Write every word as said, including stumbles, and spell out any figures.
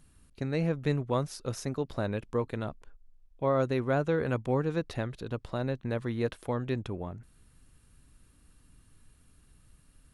Can they have been once a single planet broken up? Or are they rather an abortive attempt at a planet never yet formed into one?